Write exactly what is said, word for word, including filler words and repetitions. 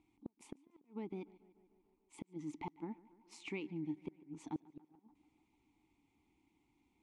What's the matter with it? Said Missus Pepper, straightening the things on the table.